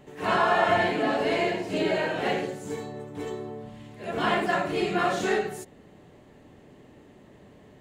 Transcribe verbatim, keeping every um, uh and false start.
Keiner lebt hier rechts. Gemeinsam Klimaschutz.